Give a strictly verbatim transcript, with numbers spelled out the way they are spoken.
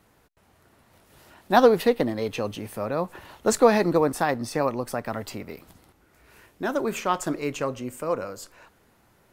Now that we've taken an H L G photo, let's go ahead and go inside and see how it looks like on our T V. Now that we've shot some H L G photos,